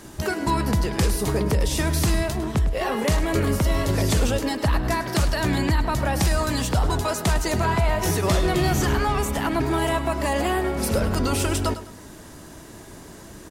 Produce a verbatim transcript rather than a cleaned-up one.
Как будет девиз уходящих сил, я временно здесь. Хочу жить не так, как кто-то меня попросил, не чтобы поспать и поесть. Сегодня мне заново станут моря по колено, столько души, что...